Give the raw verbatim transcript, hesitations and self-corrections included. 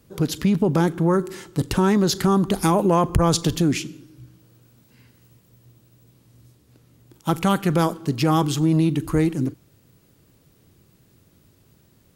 puts people back to work. The time has come to outlaw prostitution. I've talked about the jobs we need to create and the